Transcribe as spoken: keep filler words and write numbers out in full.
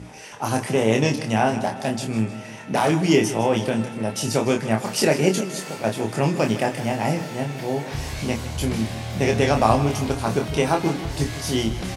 아 그래 애는 그냥 약간 좀 날 위해서 이건 그냥 지적을 그냥 확실하게 해주고 싶어가지고 그런 거니까 그냥 아유 그냥 뭐 그냥 좀 내가 내가 마음을 좀 더 가볍게 하고 듣지